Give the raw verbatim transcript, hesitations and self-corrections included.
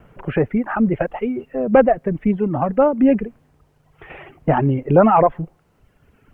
انتوا شايفين حمدي فتحي بدأ تنفيذه النهارده بيجري. يعني اللي انا اعرفه